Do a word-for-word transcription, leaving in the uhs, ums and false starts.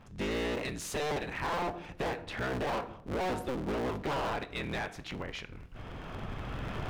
did and said and how that turned out was the will of God in that situation.